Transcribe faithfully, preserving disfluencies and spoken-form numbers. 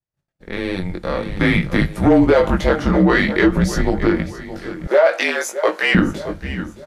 And uh, they, they throw that protection away every single day. That is a beard.